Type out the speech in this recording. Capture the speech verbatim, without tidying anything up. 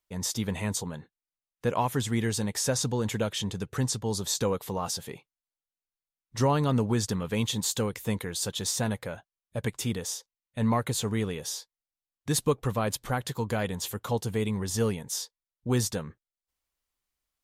and Stephen Hanselman that offers readers an accessible introduction to the principles of Stoic philosophy. Drawing on the wisdom of ancient Stoic thinkers such as Seneca, Epictetus, and Marcus Aurelius, this book provides practical guidance for cultivating resilience, wisdom,